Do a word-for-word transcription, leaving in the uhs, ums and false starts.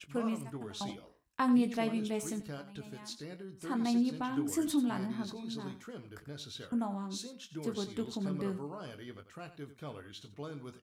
Permis आंनि driving licence साननायनि बांसिन सम लानो हागौ होनना उनाव आं जोबोद दुखु मोनदों